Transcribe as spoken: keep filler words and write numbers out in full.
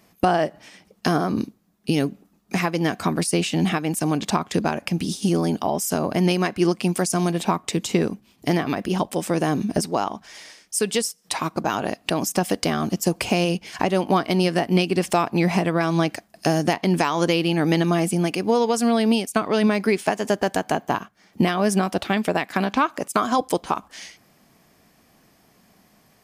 But, um, you know, having that conversation and having someone to talk to about it can be healing also. And they might be looking for someone to talk to too. And that might be helpful for them as well. So just talk about it. Don't stuff it down. It's okay. I don't want any of that negative thought in your head around like uh, that invalidating or minimizing, like, well, it wasn't really me. It's not really my grief. Da, da, da, da, da, da, da. Now is not the time for that kind of talk. It's not helpful talk.